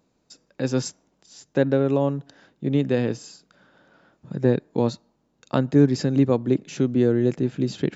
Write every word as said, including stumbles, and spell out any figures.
as a standalone unit that has that was until recently public should be a relatively straightforward